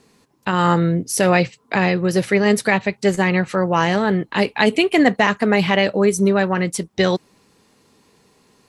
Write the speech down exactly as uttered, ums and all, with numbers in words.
Um, so I, I was a freelance graphic designer for a while. And I, I think in the back of my head, I always knew I wanted to build